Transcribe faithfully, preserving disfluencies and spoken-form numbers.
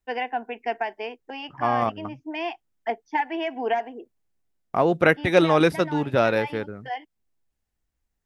वगैरह कंप्लीट कर पाते, तो ये अ, लेकिन हाँ। इसमें अच्छा भी है बुरा भी है। हाँ वो कि प्रैक्टिकल इसमें नॉलेज से अपना दूर नॉलेज जा रहे हैं का फिर। यूज कर,